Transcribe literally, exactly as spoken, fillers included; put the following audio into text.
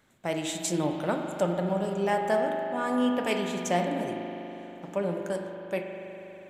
പരീക്ഷിച്ച് നോക്കണം. തൊണ്ടൻമൂലം ഇല്ലാത്തവർ വാങ്ങിയിട്ട് പരീക്ഷിച്ചാലും മതി. അപ്പോൾ നമുക്ക് പെട്ടെന്ന്